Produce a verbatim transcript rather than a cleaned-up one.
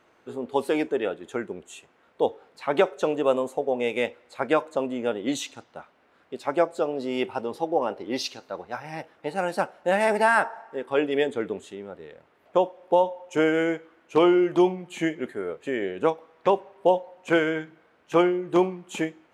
그래서 더 세게 때려야지. 절동치. 또 자격정지 받은 소공에게 자격정지 기간을 일시켰다. 이 자격정지 받은 소공한테 일시켰다고. 야, 야, 괜찮아, 괜찮아. 야, 야, 그냥 걸리면 절동치 이 말이에요. 협박죄, 절동치 이렇게 해요. 시작. 협박죄, 절동치.